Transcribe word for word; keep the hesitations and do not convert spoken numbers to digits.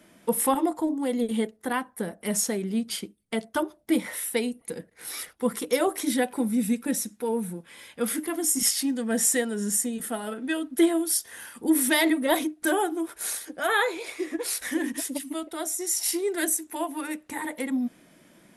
A forma como ele retrata essa elite é tão perfeita, porque eu que já convivi com esse povo, eu ficava assistindo umas cenas assim e falava, meu Deus, o velho garritano, ai, tipo, eu tô assistindo esse povo, cara, ele